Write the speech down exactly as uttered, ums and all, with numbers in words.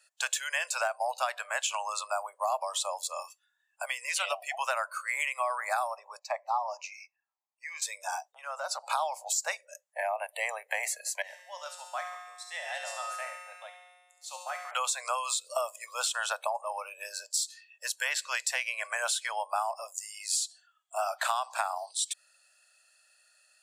to tune into that multidimensionalism that we rob ourselves of. I mean, these are the people that are creating our reality with technology, using that. You know, that's a powerful statement. Yeah, on a daily basis, man. Well, that's what microdosing is. Yeah, I know what I'm saying. But like, so microdosing, those of you listeners that don't know what it is, it's it's basically taking a minuscule amount of these uh, compounds